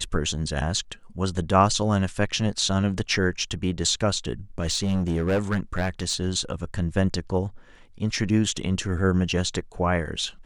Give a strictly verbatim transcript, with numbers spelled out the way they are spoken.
persons asked, was the docile and affectionate son of the Church to be disgusted by seeing the irreverent practices of a conventicle introduced into her majestic choirs,